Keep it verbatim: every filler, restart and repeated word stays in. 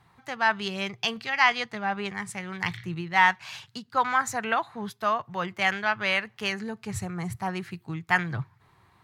te va bien, en qué horario te va bien hacer una actividad y cómo hacerlo justo volteando a ver qué es lo que se me está dificultando.